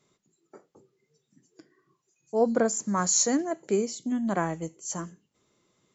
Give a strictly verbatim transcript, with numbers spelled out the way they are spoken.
образ машина песню нравится